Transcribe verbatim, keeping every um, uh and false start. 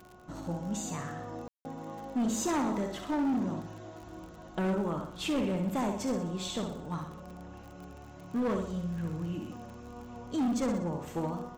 红霞，你笑得从容，而我却仍在这里守望。落英如雨，印证我佛